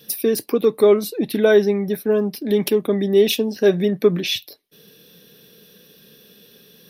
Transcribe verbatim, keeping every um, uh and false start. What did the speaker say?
Interface protocols utilizing different linker combinations have been published.